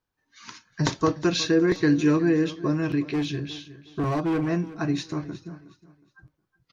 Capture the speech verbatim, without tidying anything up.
Es pot percebre que el jove és bona riqueses, probablement aristòcrata.